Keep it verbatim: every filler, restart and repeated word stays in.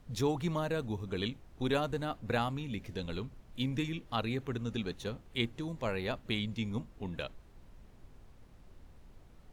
ജോഗിമാര ഗുഹകളിൽ പുരാതന ബ്രാഹ്മി ലിഖിതങ്ങളും ഇന്ത്യയിൽ അറിയപ്പെടുന്നതിൽ വച്ച് ഏറ്റവും പഴയ പെയിന്റിംഗും ഉണ്ട്.